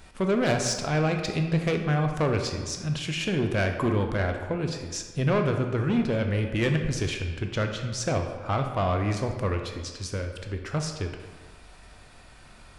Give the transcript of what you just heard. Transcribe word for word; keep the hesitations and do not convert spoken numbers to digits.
For the rest, I like to indicate my authorities and to show their good or bad qualities, in order that the reader may be in a position to judge himself how far these authorities deserve to be trusted.